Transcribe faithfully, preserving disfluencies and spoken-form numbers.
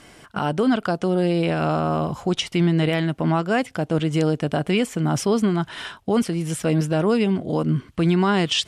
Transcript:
А донор, который хочет именно реально помогать, который делает это ответственно, осознанно, он следит за своим здоровьем, он понимает, что